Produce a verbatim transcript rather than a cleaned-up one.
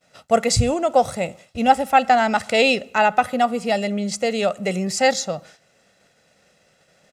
Porque si uno coge, y no hace falta nada más que ir a la página oficial del Ministerio del Inserso,